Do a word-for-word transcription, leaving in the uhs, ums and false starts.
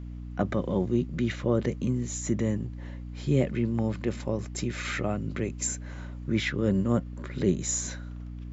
About a week before the incident, he had removed the faulty front brakes, which were not placed.